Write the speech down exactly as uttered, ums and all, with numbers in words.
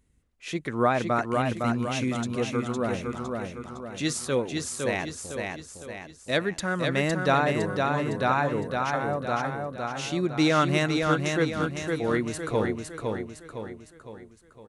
She could write she about could write anything about you choose to give her to write about, just so just so sad, sad, sad. Every time a man died or died died or child died, she would be on hand with her tribute before he was cold.